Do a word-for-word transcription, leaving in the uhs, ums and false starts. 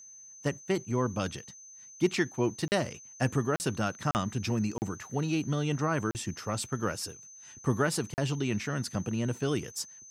that fit your budget. Get your quote today at Progressive dot com to join the over twenty-eight million drivers who trust Progressive. Progressive Casualty Insurance Company and Affiliates.